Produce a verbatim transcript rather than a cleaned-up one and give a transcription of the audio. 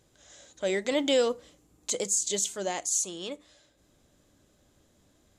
So all you're going to do, it's just for that scene.